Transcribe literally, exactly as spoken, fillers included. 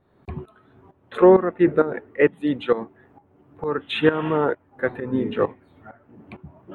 Tro rapida edziĝo — porĉiama kateniĝo.